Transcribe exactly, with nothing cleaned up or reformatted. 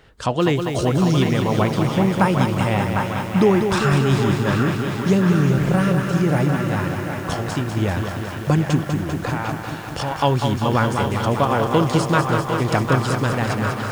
เขาก็เลยขนหีบเนี่ยมาไว้ที่ห้องใต้ดินแทนโดยภายในหีบนั้นยังมีร่างที่ไร้วิญญาณของซิลเวียบรรจุอยู่ครับพอเอาหีบมาวางเสร็จเนี่ยเขาก็เอาต้นคริสต์มาสนะยังจำต้นคริสต์มาสได้ใช่ไหม